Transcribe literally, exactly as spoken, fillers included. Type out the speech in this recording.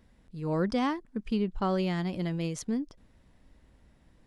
"Your dad?" repeated Pollyanna in amazement.